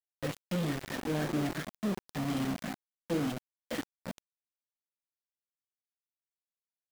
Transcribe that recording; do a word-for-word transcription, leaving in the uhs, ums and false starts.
understand that love never holds demands on food.